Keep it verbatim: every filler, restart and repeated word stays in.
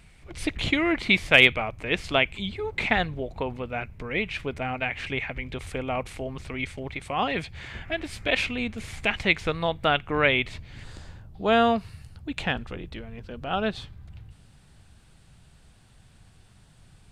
What's security say about this? Like, you can walk over that bridge without actually having to fill out Form three forty-five, and especially the statics are not that great. Well, we can't really do anything about it.